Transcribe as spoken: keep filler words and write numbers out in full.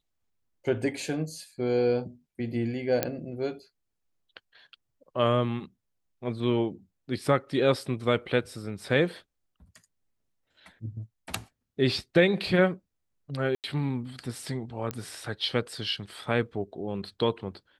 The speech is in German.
Predictions für wie die Liga enden wird? Ähm, also, ich sag, die ersten drei Plätze sind safe. Mhm. Ich denke, äh, ich, hm, das Ding, boah, das ist halt schwer zwischen Freiburg und Dortmund.